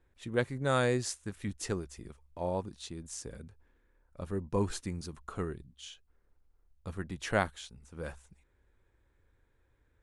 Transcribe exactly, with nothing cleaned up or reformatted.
She recognized the futility of all that she had said, of her boastings of courage, of her detractions of Ethne.